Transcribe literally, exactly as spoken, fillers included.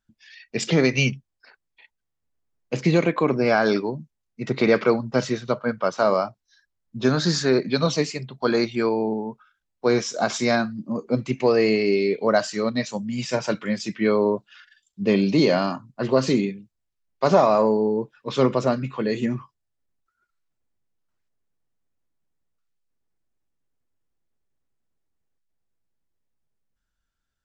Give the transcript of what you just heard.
Es que venid, es que yo recordé algo y te quería preguntar si eso también pasaba. Yo no sé si, yo no sé si en tu colegio pues hacían un un tipo de oraciones o misas al principio del día, algo así. ¿Pasaba o, o solo pasaba en mi colegio?